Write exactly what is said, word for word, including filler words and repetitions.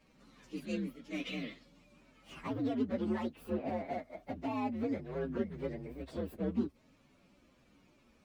His name is the Black Hand. I think everybody likes a, a, a bad villain or a good villain, as the case may be.